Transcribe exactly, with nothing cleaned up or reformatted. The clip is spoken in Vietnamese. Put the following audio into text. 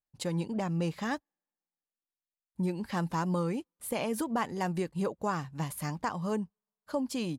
cho những đam mê khác. Những khám phá mới sẽ giúp bạn làm việc hiệu quả và sáng tạo hơn, không chỉ